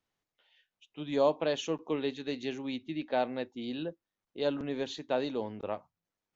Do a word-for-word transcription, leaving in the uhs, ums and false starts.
Studiò presso il Collegio dei Gesuiti di Garnet Hill e all'Università di Londra.